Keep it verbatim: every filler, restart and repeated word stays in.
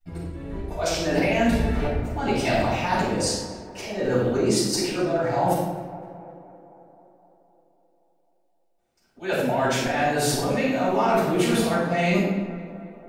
Question at hand, money can't buy happiness. Can it at least secure better health? With March Madness looming, a lot of Hoosiers are paying